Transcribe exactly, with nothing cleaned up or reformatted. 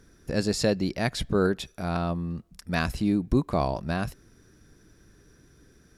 as I said, the expert, um, Matthew Buchal. Matthew